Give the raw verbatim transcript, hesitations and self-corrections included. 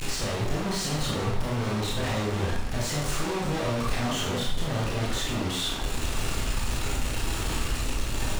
So there is sensible unwise behavior that set free of their own counsels to make an excuse.